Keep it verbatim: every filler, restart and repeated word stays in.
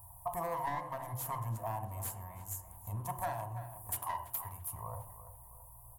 popular very much in children's anime series in Japan is called Pretty Cure.